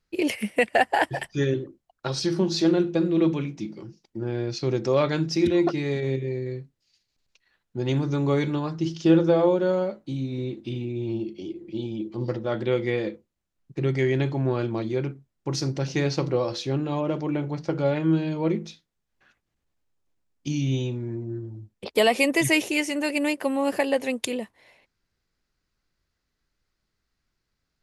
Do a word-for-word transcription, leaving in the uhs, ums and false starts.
Es que así funciona el péndulo político. Eh, sobre todo acá en Chile, que venimos de un gobierno más de izquierda ahora y, y, y- y en verdad creo que, creo que viene como el mayor porcentaje de desaprobación ahora por la encuesta K M Boric. Y, Es que a la gente se yo siento que no hay cómo dejarla tranquila.